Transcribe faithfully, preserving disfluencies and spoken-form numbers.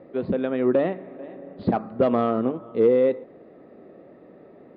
വസല്ലമയുടെ ശബ്ദമാണ് ഏറ്റവും